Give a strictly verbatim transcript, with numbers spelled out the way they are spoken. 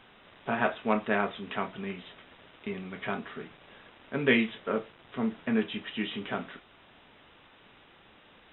perhaps one thousand companies in the country, and these are from energy producing countries.